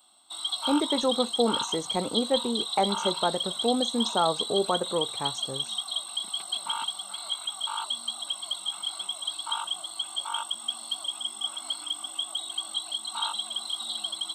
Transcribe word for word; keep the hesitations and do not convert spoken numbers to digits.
Individual performances can either be entered by the performers themselves or by the broadcasters.